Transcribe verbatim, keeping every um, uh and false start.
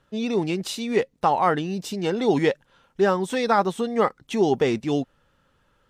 一六年七月到二零一七年六月，两岁大的孙女就被丢。